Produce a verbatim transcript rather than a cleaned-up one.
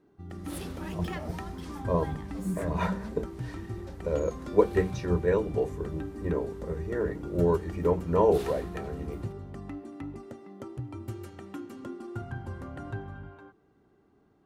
Um, uh, uh, what dates you're available for, you know, a hearing, or if you don't know right now, you need